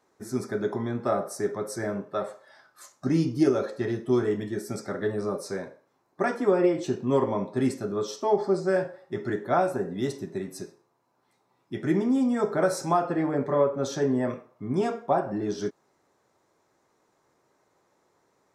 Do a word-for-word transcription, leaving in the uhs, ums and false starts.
медицинской документации пациентов в пределах территории медицинской организации противоречит нормам триста двадцать шесть эф зэ и приказа двести тридцать. И применению к рассматриваемым правоотношениям не подлежит.